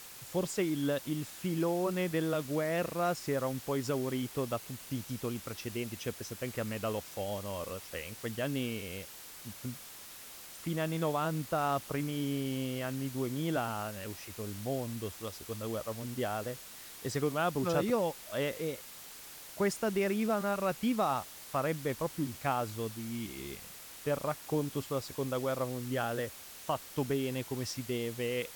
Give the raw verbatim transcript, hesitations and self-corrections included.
forse il, il filone della guerra si era un po' esaurito da tutti i titoli precedenti, cioè pensate anche a Medal of Honor, cioè in quegli anni, fine anni novanta, primi anni duemila, è uscito il mondo sulla seconda guerra mondiale e secondo me ha bruciato. Io, e, e questa deriva narrativa farebbe proprio il caso di, del racconto sulla seconda guerra mondiale fatto bene come si deve,